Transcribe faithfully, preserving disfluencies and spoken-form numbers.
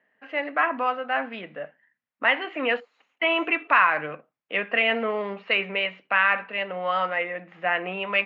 Graciane Barbosa da vida. Mas assim, eu sempre paro. Eu treino uns seis meses, paro, treino um ano, aí eu desanimo. Aí